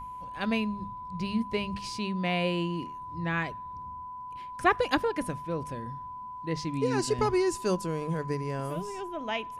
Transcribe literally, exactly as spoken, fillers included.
I mean, do you think she may not? Because I think I feel like it's a filter that she be yeah, using. Yeah, she probably is filtering her videos. So it was the lights